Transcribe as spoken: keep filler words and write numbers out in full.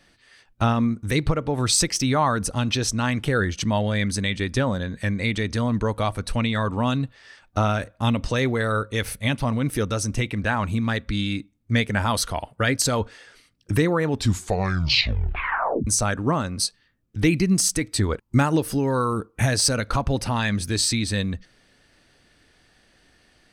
Um, they put up over sixty yards on just nine carries, Jamal Williams and A J Dillon. And, and A J Dillon broke off a twenty-yard run uh, on a play where if Antoine Winfield doesn't take him down, he might be making a house call, right? So they were able to find some inside runs. They didn't stick to it. Matt LaFleur has said a couple times this season,